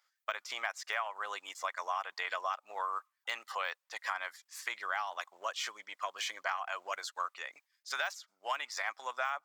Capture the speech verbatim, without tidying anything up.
But a team at scale really needs like a lot of data, a lot more input to kind of figure out like what should we be publishing about and what is working. So that's one example of that.